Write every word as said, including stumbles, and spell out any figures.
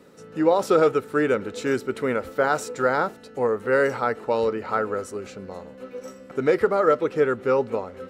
You also have the freedom to choose between a fast draft or a very high quality, high resolution model. The MakerBot Replicator build volume